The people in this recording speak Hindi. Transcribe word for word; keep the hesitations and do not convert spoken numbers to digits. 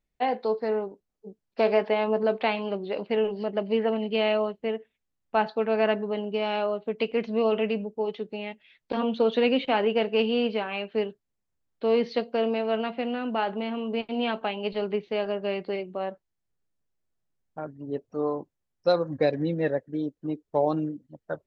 है तो फिर क्या कहते हैं, मतलब टाइम लग जाए फिर, मतलब वीजा बन गया है और फिर पासपोर्ट वगैरह भी बन गया है और फिर टिकट्स भी ऑलरेडी बुक हो चुकी हैं। तो हम सोच रहे हैं कि शादी करके ही जाएं फिर। तो इस चक्कर में, वरना फिर ना बाद में हम भी नहीं आ पाएंगे जल्दी से अगर गए तो एक बार। अब ये तो सब गर्मी में रख दी इतनी, कौन मतलब